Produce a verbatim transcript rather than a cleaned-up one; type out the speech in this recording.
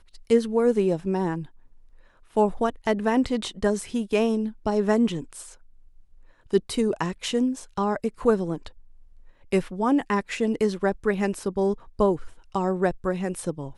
is worthy of man, for what advantage does he gain by vengeance? The two actions are equivalent. If one action is reprehensible, both are reprehensible.